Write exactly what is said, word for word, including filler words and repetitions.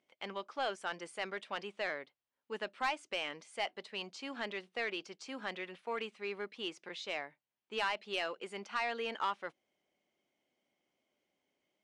and will close on December twenty-third, with a price band set between two hundred thirty to two hundred forty-three rupees per share. The I P O is entirely an offer